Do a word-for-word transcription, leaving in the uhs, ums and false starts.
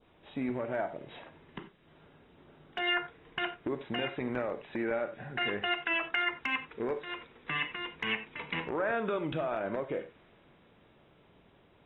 see what happens. Oops, missing note. See that? Okay. Oops. Random time. Okay.